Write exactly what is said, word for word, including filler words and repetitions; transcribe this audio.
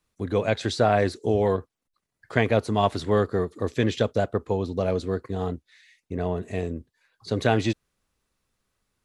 would go exercise or crank out some office work or, or finished up that proposal that I was working on, you know, and, and sometimes you